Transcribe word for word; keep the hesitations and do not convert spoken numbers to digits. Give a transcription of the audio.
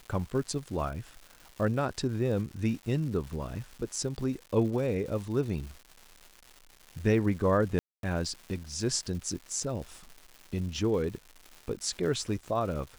comforts of life are not to them the end of life, but simply a way of living. They regard them as existence itself, enjoyed but scarcely thought of.